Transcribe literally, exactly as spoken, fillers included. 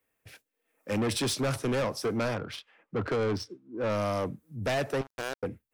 And there's just nothing else that matters, because uh, bad things happen.